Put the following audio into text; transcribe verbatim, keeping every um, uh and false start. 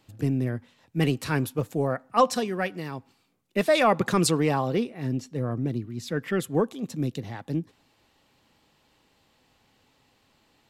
been there many times before. I'll tell you right now, if A R becomes a reality, and there are many researchers working to make it happen,